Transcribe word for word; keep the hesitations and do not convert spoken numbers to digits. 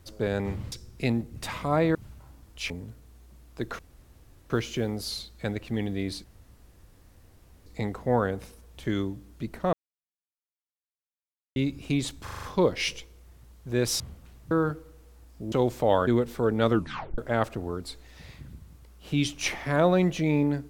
has been entire the Christians and the communities in Corinth to become. He, he's pushed this so far, do it for another afterwards. He's challenging